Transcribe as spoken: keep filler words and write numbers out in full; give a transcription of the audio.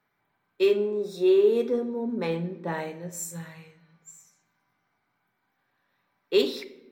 in jedem Moment deines Seins. Ich